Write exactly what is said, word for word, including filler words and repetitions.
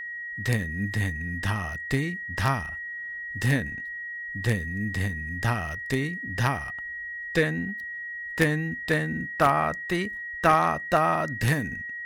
धिन धिन धा ते धा, धिन धिन धिन धा ते धा, तिन तिन तिन ता ते ता ता धिन।